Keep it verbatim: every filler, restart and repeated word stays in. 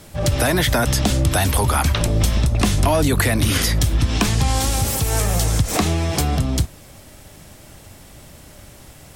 Deine Stadt, dein Programm. All you can eat.